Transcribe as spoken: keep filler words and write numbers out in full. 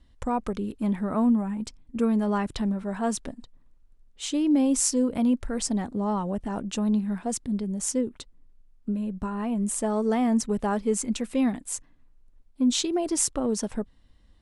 property in her own right during the lifetime of her husband. She may sue any person at law without joining her husband in the suit, may buy and sell lands without his interference, and she may dispose of her